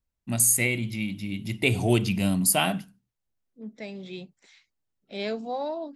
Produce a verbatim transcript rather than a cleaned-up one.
uma série de, de, de terror, digamos, sabe? Entendi. Eu vou,